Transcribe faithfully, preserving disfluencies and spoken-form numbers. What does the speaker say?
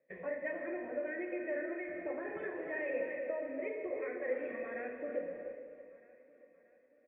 और जब हम भगवान के चरणों में समर्पण हो जाए तो मृत्यु आकर भी हमारा कुछ